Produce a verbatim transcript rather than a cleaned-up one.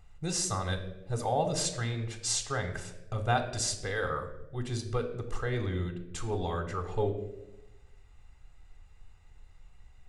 This sonnet has all the strange strength of that despair which is but the prelude to a larger hope.